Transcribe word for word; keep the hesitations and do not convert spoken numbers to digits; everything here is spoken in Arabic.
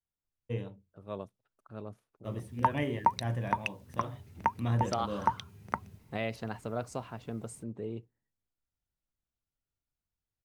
ايوه. غلط. غلط طب غلط. السدرية بتاعت العراق صح؟ مهد الحضارة. صح. ماشي، انا هحسب لك صح عشان بس انت ايه.